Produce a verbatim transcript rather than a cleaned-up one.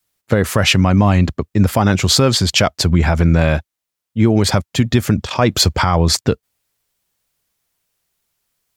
very fresh in my mind. But in the financial services chapter we have in there, you always have two different types of powers that